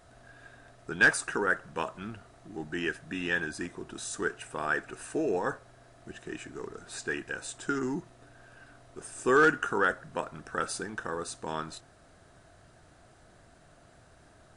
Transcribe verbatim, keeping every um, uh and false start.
The next correct button will be if B N is equal to switch five to four, in which case you go to state S two. The third correct button pressing corresponds